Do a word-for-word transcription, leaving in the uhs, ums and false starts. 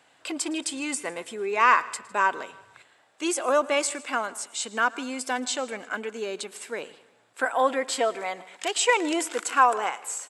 Continue to use them if you react badly. These oil-based repellents should not be used on children under the age of three. For older children, make sure and use the towelettes.